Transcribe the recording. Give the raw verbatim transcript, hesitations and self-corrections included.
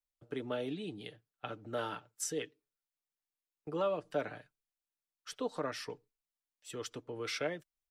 прямая линия, одна цель. Глава вторая. Что хорошо? Все, что повышает